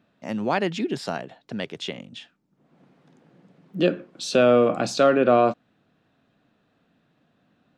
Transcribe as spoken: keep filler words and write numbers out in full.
And why did you decide to make a change? Yep. So I started off